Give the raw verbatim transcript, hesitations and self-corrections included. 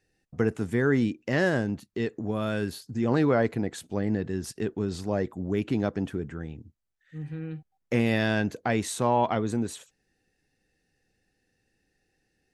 But at the very end, it was, the only way I can explain it is it was like waking up into a dream. Mm-hmm. And I saw, I was in this